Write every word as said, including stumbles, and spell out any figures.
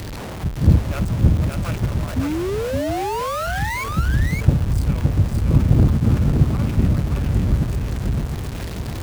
That's that's like the line. So so